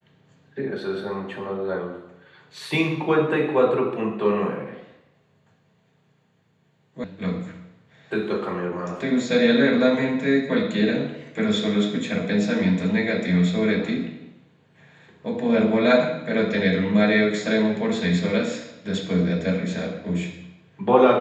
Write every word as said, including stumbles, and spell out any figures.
Sí, eso es mucho más largo. Cincuenta y cuatro punto nueve. Bueno, loco. Te toca, mi hermano. ¿Te gustaría leer la mente de cualquiera, pero solo escuchar pensamientos negativos sobre ti? ¿O poder volar, pero tener un mareo extremo por seis horas después de aterrizar? Uy. Volar.